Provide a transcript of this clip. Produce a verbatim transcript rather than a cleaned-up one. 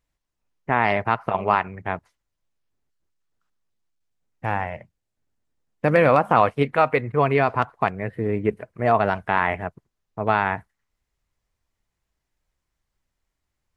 ใช่พักสองวันครับใช่ถ้าเป็นแบบว่าเสาร์อาทิตย์ก็เป็นช่วงที่ว่าพักผ่อนก็คือหยุดไม่ออกกำลังกายครับเพราะว่า